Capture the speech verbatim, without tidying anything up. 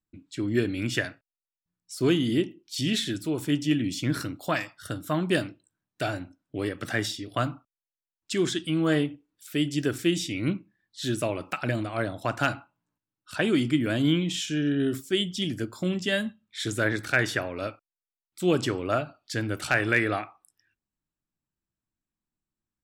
就越明显。所以即使坐飞机旅行很快很方便，但我也不太喜欢，就是因为飞机的飞行制造了大量的二氧化碳。还有一个原因是飞机里的空间实在是太小了，坐久了真的太累了。